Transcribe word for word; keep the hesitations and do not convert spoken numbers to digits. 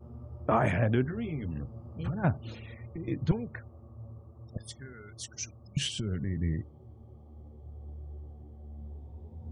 I had a dream. Voilà. Et donc, est-ce que, est-ce que je pousse les, les,